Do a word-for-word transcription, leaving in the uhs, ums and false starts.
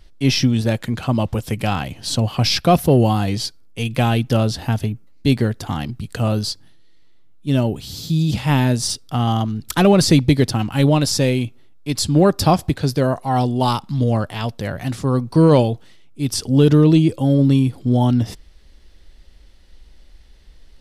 issues that can come up with a guy. So hashkafa-wise, a guy does have a bigger time because, you know, he has, um, I don't want to say bigger time. I want to say it's more tough because there are a lot more out there. And for a girl, it's literally only one thing.